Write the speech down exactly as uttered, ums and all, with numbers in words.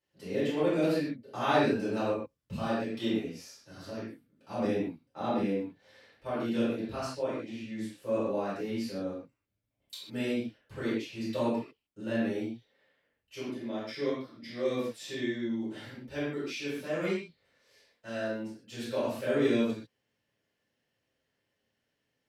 "Dan, do you wanna go to Ireland and have a pint of Guinness?" And I was like, "I'm in, I'm in." Apparently you don't need a passport, you can just use photo I D, so me, Pritch, his dog Lemmy, jumped in my truck, drove to Pembrokeshire Ferry, and just got a ferry over